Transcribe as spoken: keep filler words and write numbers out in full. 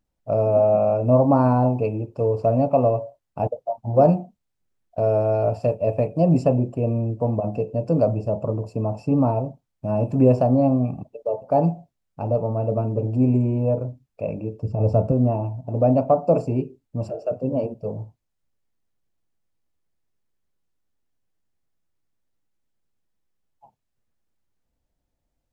eh, normal kayak gitu. Soalnya kalau ada gangguan, eh, side efeknya bisa bikin pembangkitnya tuh nggak bisa produksi maksimal. Nah, itu biasanya yang menyebabkan ada pemadaman bergilir kayak gitu. Salah satunya ada banyak faktor sih, cuma salah satunya itu.